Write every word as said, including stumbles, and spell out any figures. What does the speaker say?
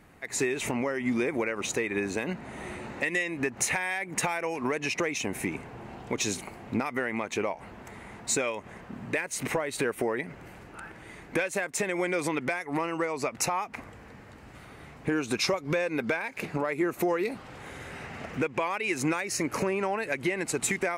is from where you live, whatever state it is in, and then the tag title registration fee, which is not very much at all. So that's the price there for you. Does have tinted windows on the back, running rails up top. Here's the truck bed in the back right here for you. The body is nice and clean on it. Again, it's a two thousand